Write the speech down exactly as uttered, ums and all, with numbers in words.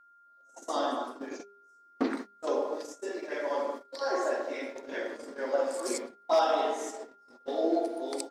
assigned positions. So he's sitting there going, why is that cable there? Is there less free? Uh, it's old, old.